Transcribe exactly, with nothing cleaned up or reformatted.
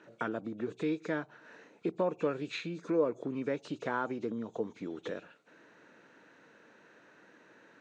alla biblioteca e porto al riciclo alcuni vecchi cavi del mio computer.